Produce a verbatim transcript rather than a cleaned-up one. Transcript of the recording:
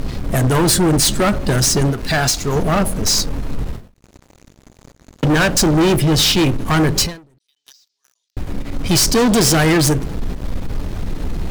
and those who instruct us in the pastoral office. Not to leave his sheep unattended. He still desires that